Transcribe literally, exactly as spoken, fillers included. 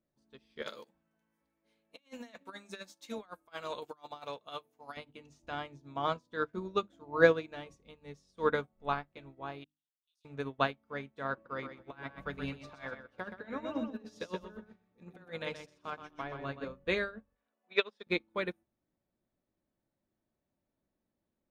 to show. And that brings us to our final overall model of Frankenstein's monster, who looks really nice in this sort of black and white, using the light gray, dark gray, black for the entire character, and a little bit of silver, and very nice touch by LEGO there. We also get quite a